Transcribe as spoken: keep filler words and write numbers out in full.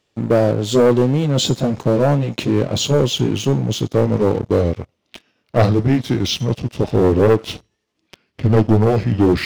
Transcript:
بر ظالمین و ستمکارانی که اساس ظلم و ستم را بر اهل بیت عصمت و طهارت که نه گناهی داشت